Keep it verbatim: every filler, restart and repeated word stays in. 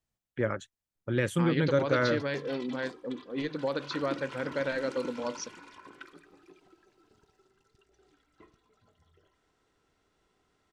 प्याज और लहसुन भी हाँ ये अपने तो घर बहुत का अच्छी है। भाई अ, भाई ये तो बहुत अच्छी बात है, घर का रहेगा तो तो बहुत सही।